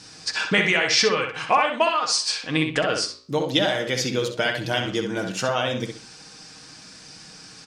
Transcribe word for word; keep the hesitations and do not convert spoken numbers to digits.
Maybe I should. I must! And he does. Well, yeah, I guess he goes back in time to give it another try. And the...